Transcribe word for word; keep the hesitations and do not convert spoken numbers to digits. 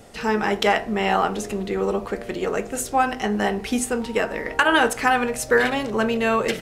Time I get mail, I'm just gonna do a little quick video like this one and then piece them together. I don't know, it's kind of an experiment. Let me know if